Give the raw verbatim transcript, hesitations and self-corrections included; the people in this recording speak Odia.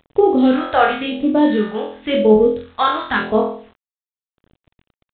କୁ ଘରୁ ତଡ଼ି ଦେଇଥିବା ଯୋଗୁଁ ସେ ବହୁତ ଅନୁତାପ